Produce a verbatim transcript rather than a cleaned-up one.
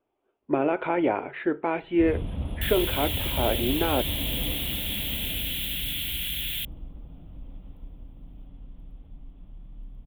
马拉卡雅是巴西圣卡塔琳娜